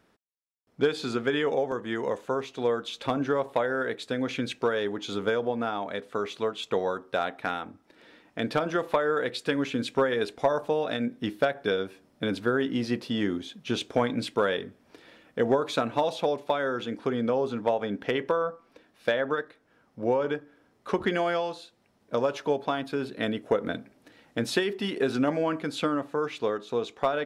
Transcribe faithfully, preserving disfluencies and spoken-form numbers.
This is a video overview of First Alert's Tundra Fire Extinguishing Spray, which is available now at first alert store dot com. And Tundra Fire Extinguishing Spray is powerful and effective, and it's very easy to use. Just point and spray. It works on household fires, including those involving paper, fabric, wood, cooking oils, electrical appliances, and equipment. And safety is the number one concern of First Alert, so this product